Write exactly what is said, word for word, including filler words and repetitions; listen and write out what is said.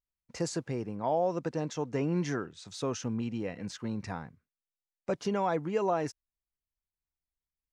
anticipating all the potential dangers of social media and screen time. But, you know, I realized